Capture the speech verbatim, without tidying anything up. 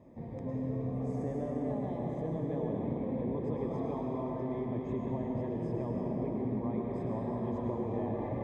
Cinnamon. It looks like it's spelled wrong to me, but she claims that it's spelled completely right, so I'm going to just go with that.